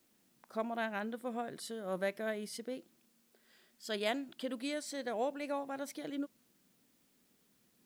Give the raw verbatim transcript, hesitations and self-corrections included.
kommer der en renteforhøjelse, og hvad gør E C B? Så Jan, kan du give os et overblik over, hvad der sker lige nu?